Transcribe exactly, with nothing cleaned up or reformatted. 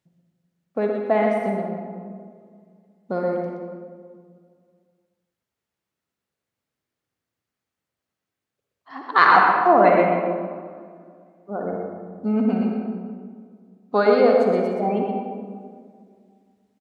Foi péssimo. Foi. Ah, foi. Foi. Uhum. Foi, eu tirei cem.